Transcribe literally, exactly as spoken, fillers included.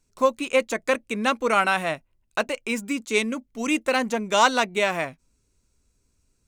ਦੇਖੋ ਕਿ ਇਹ ਚੱਕਰ ਕਿੰਨਾ ਪੁਰਾਣਾ ਹੈ ਅਤੇ ਇਸ ਦੀ ਚੇਨ ਨੂੰ ਪੂਰੀ ਤਰ੍ਹਾਂ ਜੰਗਾਲ ਲੱਗ ਗਿਆ ਹੈ।